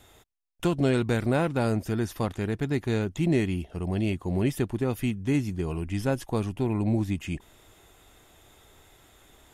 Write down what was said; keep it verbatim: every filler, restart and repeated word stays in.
Tot Noel Bernard a înțeles foarte repede că tinerii României comuniste puteau fi dezideologizați cu ajutorul muzicii.